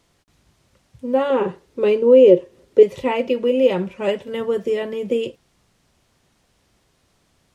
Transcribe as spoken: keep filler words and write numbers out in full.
Na, mae'n wir, bydd rhaid i William rhoi'r newyddion iddi.